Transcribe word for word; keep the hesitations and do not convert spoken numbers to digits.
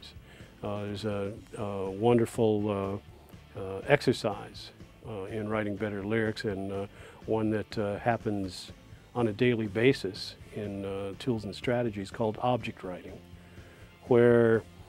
Uh, there's a, a wonderful uh, uh, exercise uh, in writing better lyrics, and uh, one that uh, happens on a daily basis in uh, Tools and Strategies called object writing, where